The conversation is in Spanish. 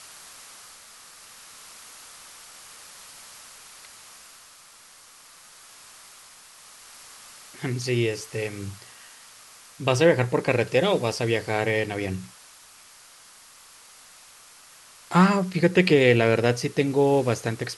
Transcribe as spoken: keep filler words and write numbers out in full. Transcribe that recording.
Sí, este, ¿vas a viajar por carretera o vas a viajar en avión? Ah, fíjate que la verdad sí tengo bastante